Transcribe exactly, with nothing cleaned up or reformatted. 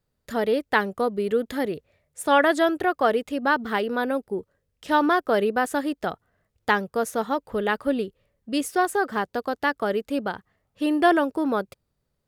ଥରେ ତାଙ୍କ ବିରୁଦ୍ଧରେ ଷଡ଼ଯନ୍ତ୍ର କରିଥିବା ଭାଇମାନଙ୍କୁ କ୍ଷମା କରିବା ସହିତ ତାଙ୍କ ସହ ଖୋଲାଖୋଲି ବିଶ୍ୱାସଘାତକତା କରିଥିବା ହିନ୍ଦଲଙ୍କୁ ମଧ୍ୟ